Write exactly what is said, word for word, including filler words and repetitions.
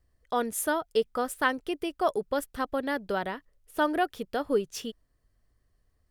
ଅଂଶ ଏକ ସାଙ୍କେତିକ ଉପସ୍ଥାପନା ଦ୍ୱାରା ସଂରକ୍ଷିତ ହୋଇଛି ।